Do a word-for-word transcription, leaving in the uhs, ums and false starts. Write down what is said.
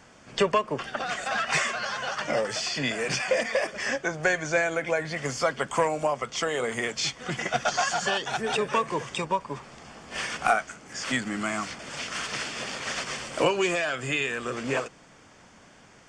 Joe Buckle. Oh, shit. This baby's hand look like she can suck the chrome off a trailer hitch. She said, Joe Buckle, Joe Buckle. Uh, excuse me, ma'am. What we have here, little yellow...